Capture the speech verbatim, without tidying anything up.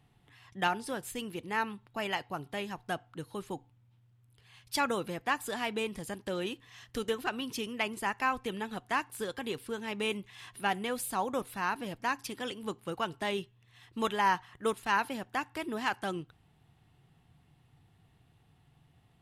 Đón du học sinh Việt Nam quay lại Quảng Tây học tập được khôi phục. Trao đổi về hợp tác giữa hai bên thời gian tới, Thủ tướng Phạm Minh Chính đánh giá cao tiềm năng hợp tác giữa các địa phương hai bên và nêu sáu đột phá về hợp tác trên các lĩnh vực với Quảng Tây. Một là đột phá về hợp tác kết nối hạ tầng,